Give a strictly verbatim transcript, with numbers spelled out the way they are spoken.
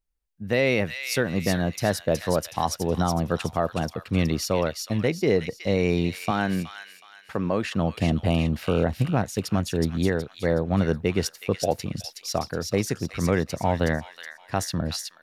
they have certainly been a test bed for what's possible with not only virtual power plants, but community solar. And they did a fun promotional campaign for, I think, about six months or a year, where one of the biggest football teams, soccer, basically promoted to all their customers